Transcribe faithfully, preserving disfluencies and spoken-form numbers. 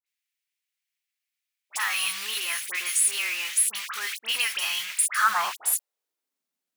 Tie-in media for this series include video games, comics,